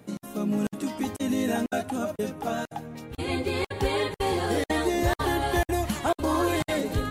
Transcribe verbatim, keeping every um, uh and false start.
Famuna tupitili langa tuwa pepa.